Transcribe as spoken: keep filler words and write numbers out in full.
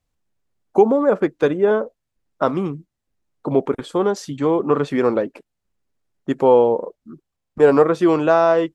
¿Cómo me afectaría a mí como persona si yo no recibiera un like? Tipo, mira, no recibo un like,